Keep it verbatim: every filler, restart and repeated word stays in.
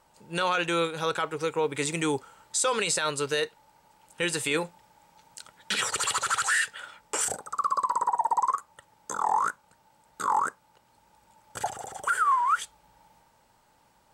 know how to do a helicopter click roll because you can do so many sounds with it. Here's a few.